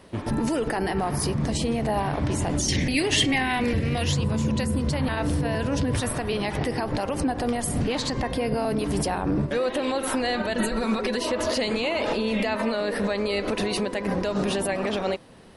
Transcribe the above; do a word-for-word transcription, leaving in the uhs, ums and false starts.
Wulkan emocji, to się nie da opisać. Już miałam możliwość uczestniczenia w różnych przedstawieniach tych autorów, natomiast jeszcze takiego nie widziałam. Było to mocne, bardzo głębokie doświadczenie i dawno chyba nie poczuliśmy tak dobrze zaangażowanych.